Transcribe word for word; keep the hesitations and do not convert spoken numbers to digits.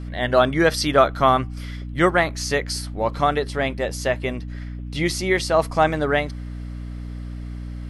And on U F C dot com, you're ranked sixth, while Condit's ranked at second. Do you see yourself climbing the ranks?